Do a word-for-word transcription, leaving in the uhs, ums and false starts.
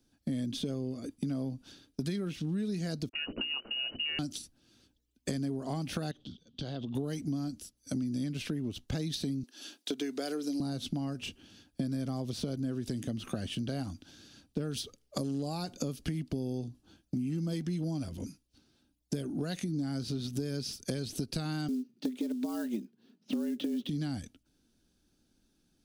And so, you know, the dealers really had the month, and they were on track to have a great month. I mean, the industry was pacing to do better than last March, and then all of a sudden everything comes crashing down. There's a lot of people, you may be one of them, that recognizes this as the time to get a bargain through Tuesday night.